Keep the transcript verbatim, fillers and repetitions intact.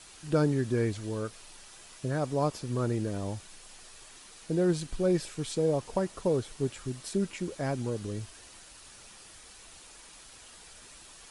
done your day's work and have lots of money now, and there is a place for sale quite close which would suit you admirably.